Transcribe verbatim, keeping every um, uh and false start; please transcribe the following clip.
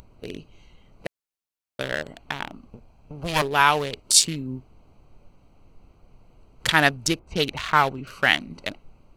um, we allow it to kind of dictate how we friend. And